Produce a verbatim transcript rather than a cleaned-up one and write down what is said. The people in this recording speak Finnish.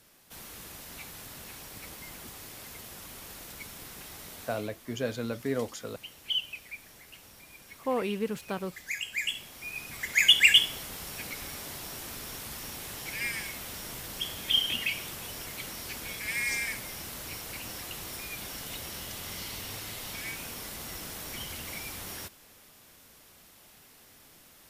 tälle kyseiselle virukselle. H I-virustarut.